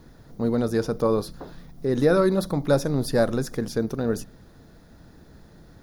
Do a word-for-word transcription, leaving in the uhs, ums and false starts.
Muy buenos días a todos. El día de hoy nos complace anunciarles que el Centro Universitario